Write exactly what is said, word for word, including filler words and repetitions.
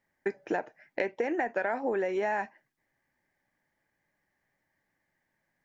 ütleb, et enne ta rahule ei jää.